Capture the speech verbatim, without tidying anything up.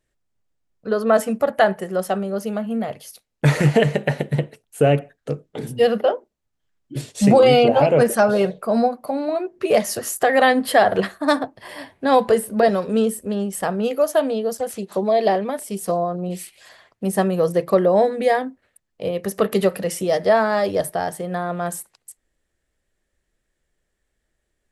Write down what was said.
Los más importantes, los amigos imaginarios, Exacto. ¿cierto? Sí, Bueno, claro. pues a ver, ¿cómo, cómo empiezo esta gran charla? No, pues bueno, mis, mis amigos, amigos así como del alma, sí son mis, mis amigos de Colombia, eh, pues porque yo crecí allá y hasta hace nada más